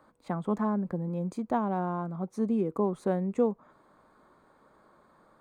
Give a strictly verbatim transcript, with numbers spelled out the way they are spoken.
想说他可能年纪大了啊，然后资历也够深，就